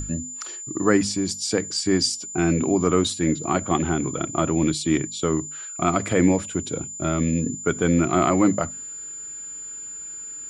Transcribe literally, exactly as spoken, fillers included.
mm. racist, sexist, and all of those things. I can't handle that. I don't want to see it. So uh, I came off Twitter, um, but then I, I went back